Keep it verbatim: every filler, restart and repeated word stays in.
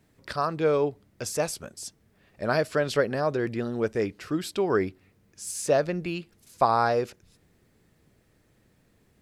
condo assessments. And I have friends right now that are dealing with a true story, seventy-five